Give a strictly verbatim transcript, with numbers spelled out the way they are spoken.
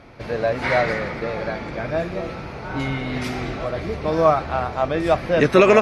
De la isla de, de Gran Canaria y por aquí todo a, a, a medio hacer. ¿Y esto lo conozco?